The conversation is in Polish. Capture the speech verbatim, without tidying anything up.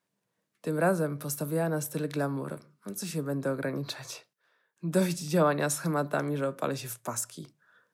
Tym razem postawiła na styl glamour. No co się będę ograniczać? Dość działania schematami, że opalę się w paski.